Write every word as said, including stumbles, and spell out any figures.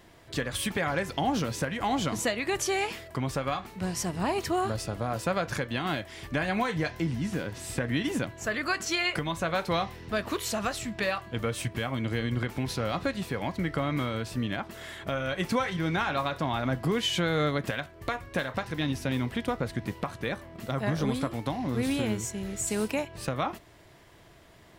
qui a l'air super à l'aise. Ange, salut Ange. Salut Gauthier. Comment ça va? Bah ça va et toi? Bah ça va, ça va très bien. Et derrière moi il y a Élise. Salut Élise. Salut Gauthier. Comment ça va toi? Bah écoute, ça va super. Et bah super, une, ré- une réponse un peu différente mais quand même euh, similaire. Euh, et toi Ilona, alors attends, à ma gauche, euh, ouais, t'as l'air pas, t'as l'air pas très bien installé non plus toi parce que t'es par terre. À gauche, euh, oui. On sera content. Euh, oui, c'est, oui c'est, c'est ok. Ça va?